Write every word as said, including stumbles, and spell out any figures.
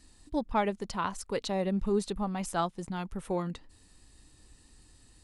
Part of the task which I had imposed upon myself is now performed.